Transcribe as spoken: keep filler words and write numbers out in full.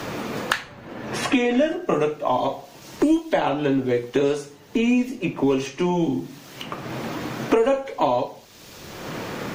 Scalar product of two parallel vectors is equals to product of